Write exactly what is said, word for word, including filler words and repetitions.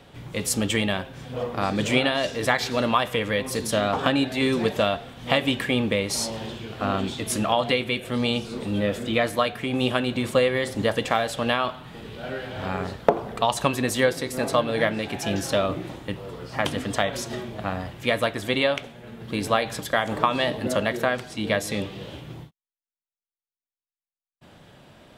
It's Madrina. Uh, Madrina is actually one of my favorites. It's a honeydew with a heavy cream base. Um, it's an all-day vape for me, and if you guys like creamy honeydew flavors, then definitely try this one out. Uh, it also comes in a zero, six, and twelve milligram nicotine, so it has different types. Uh, if you guys like this video, please like, subscribe, and comment. Until next time, see you guys soon.